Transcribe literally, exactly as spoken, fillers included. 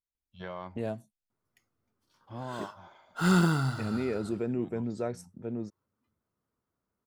Ja. Ja. Ja. Ah. Ja, ne, also wenn du wenn du sagst wenn du